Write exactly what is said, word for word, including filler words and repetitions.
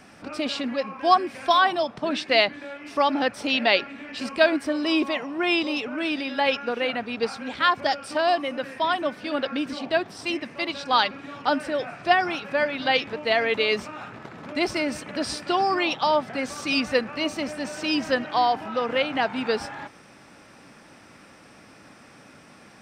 Competition with one final push there from her teammate. She's going to leave it really, really late, Lorena Vives. We have that turn in the final few hundred meters. You don't see the finish line until very, very late, but there it is. This is the story of this season. This is the season of Lorena Vives.